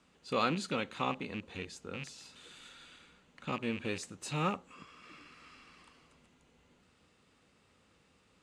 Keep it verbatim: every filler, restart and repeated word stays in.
So I'm just going to copy and paste this. Copy and paste the top.